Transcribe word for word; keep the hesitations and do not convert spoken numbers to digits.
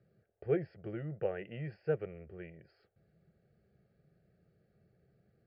Place blue by E seven, please.